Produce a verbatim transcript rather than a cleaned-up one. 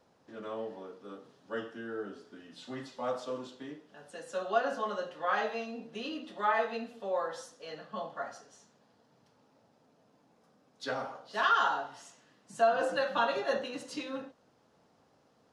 You know, the, the, right there is the sweet spot, so to speak. That's it. So what is one of the driving, the driving force in home prices? Jobs. Jobs. So isn't it funny that these two